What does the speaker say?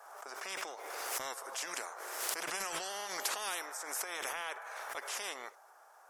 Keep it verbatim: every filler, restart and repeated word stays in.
for the people of Judah. It had been a long time since they had had a king.